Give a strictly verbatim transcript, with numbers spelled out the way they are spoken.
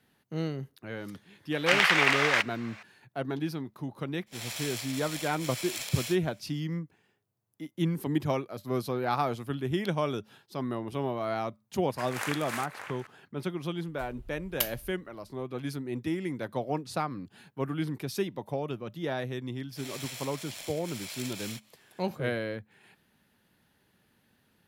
Mm. Øhm, de har lavet sådan noget med, at man, at man ligesom kunne connecte sig til at sige, jeg vil gerne være på det her team inden for mit hold. Altså, så jeg har jo selvfølgelig det hele holdet, som jo så må være toogtredive spillere max på. Men så kan du så ligesom være en bande af fem eller sådan noget, der er ligesom en deling, der går rundt sammen, hvor du ligesom kan se på kortet, hvor de er henne i hele tiden, og du kan få lov til at spawne ved siden af dem. Okay. Øh,